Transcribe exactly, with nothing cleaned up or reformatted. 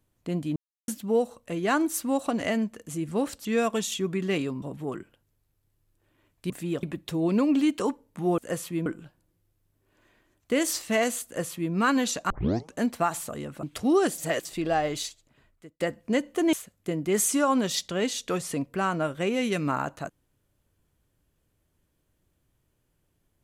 denn die nächste Woche, ein ganz Wochenende, sie fünfzigjähriges Jubiläum wohl. Die, die Betonung liegt ob wohl es wie Müll. Das Fest es wie manch Abend ent Wasser gewandt. True es jetzt vielleicht, das nicht ist, denn das Jahr einen Strich durch seine Planerei gemacht hat.